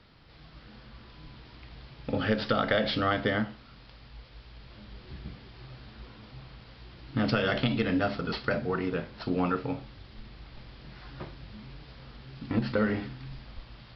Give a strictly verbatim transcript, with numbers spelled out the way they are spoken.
Little headstock action right there. And I'll tell you, I can't get enough of this fretboard either. It's wonderful. It's sturdy.